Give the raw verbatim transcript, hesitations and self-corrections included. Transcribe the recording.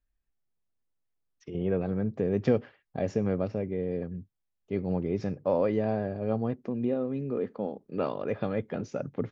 Sí, totalmente. De hecho, a veces me pasa que, que como que dicen, oh, ya hagamos esto un día domingo, y es como, no, déjame descansar, por